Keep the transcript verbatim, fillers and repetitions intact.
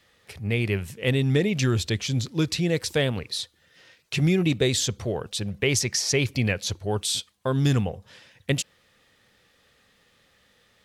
Native, and in many jurisdictions, Latinx families. Community-based supports and basic safety net supports are minimal. And